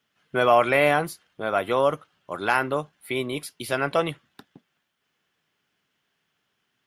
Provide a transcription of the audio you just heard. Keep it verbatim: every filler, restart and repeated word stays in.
Nueva Orleans, Nueva York, Orlando, Phoenix y San Antonio.